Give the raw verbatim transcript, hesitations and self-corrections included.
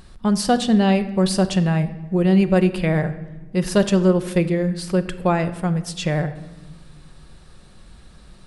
On such a night, or such a night, would anybody care if such a little figure slipped quiet from its chair?